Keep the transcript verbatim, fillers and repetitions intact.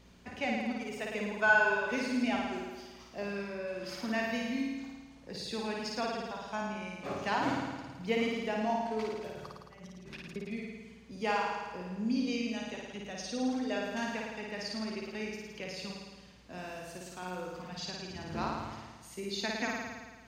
Sakem, on va résumer un peu euh, ce qu'on avait lu sur l'histoire du Chacham et du Tam. Bien évidemment que, euh, au début, il y a euh, mille et une interprétations. La vraie interprétation et les vraies explications, euh, ce sera euh, quand Mashiach viendra. C'est chacun